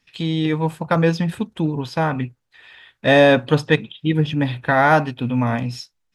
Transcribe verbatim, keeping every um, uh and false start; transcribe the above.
que eu vou focar mesmo em futuro, sabe? É, perspectivas de mercado e tudo mais.